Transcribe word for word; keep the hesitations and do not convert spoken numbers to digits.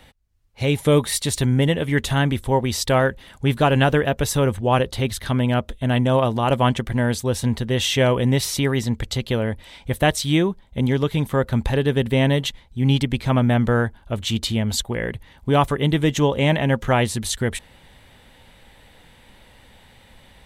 Hey folks, just a minute of your time before we start. We've got another episode of What It Takes coming up, and I know a lot of entrepreneurs listen to this show and this series in particular. If that's you and you're looking for a competitive advantage, you need to become a member of G T M Squared. We offer individual and enterprise subscriptions.